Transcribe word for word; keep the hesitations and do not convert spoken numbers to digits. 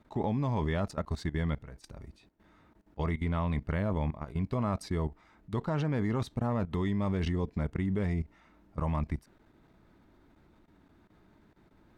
ku omnoho viac, ako si vieme predstaviť. Originálnym prejavom a intonáciou dokážeme vyrozprávať dojímavé životné príbehy, romantické